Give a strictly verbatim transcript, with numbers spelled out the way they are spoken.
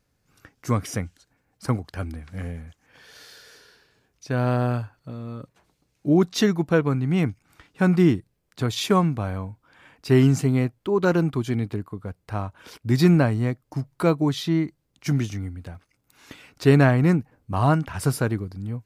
중학생 선곡 탐내요. 예. 자, 어, 오칠구팔 번님이 현디 저 시험 봐요. 제 인생의 또 다른 도전이 될 것 같아 늦은 나이에 국가고시 준비 중입니다. 제 나이는 마흔다섯 살이거든요.